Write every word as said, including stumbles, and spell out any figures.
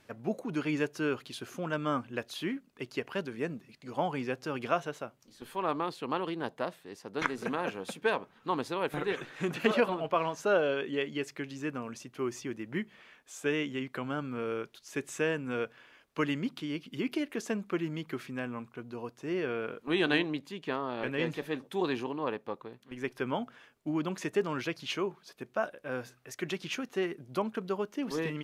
Il y a beaucoup de réalisateurs qui se font la main là-dessus et qui après deviennent des grands réalisateurs grâce à ça. Ils se font la main sur Mallory Nataf et ça donne des images superbes. Non mais c'est vrai, il faut le dire. D'ailleurs, en parlant de ça, il y, y a ce que je disais dans le site aussi au début, c'est il y a eu quand même euh, toute cette scène euh, polémique. Il y, il y a eu quelques scènes polémiques au final dans le Club Dorothée. Euh, oui, il y en a une mythique hein, qui, a une... qui a fait le tour des journaux à l'époque. Ouais. Exactement. Où donc c'était dans le Jackie Show. C'était pas. Euh, est-ce que Jackie Show était dans le Club Dorothée ou oui. c'était une